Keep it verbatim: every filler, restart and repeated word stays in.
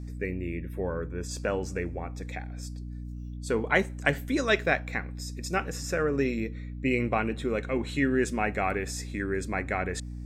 they need for the spells they want to cast. So I I feel like that counts. It's not necessarily being bonded to like, oh, here is my goddess, here is my goddess.